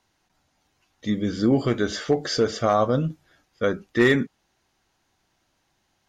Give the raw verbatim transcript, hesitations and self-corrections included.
Die Besuche des Fuchses haben, seitdem